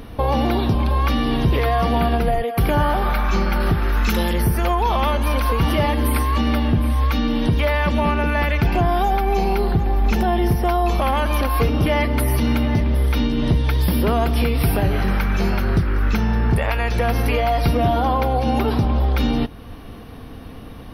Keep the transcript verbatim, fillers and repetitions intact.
Yeah, I wanna let it go, but it's so hard to forget. Yeah, I wanna let it go, but it's so hard to forget. So I keep fighting down a dusty ass road.